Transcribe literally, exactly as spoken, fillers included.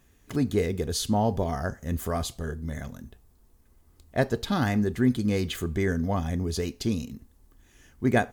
gig at a small bar in Frostburg, Maryland. At the time, the drinking age for beer and wine was eighteen. We got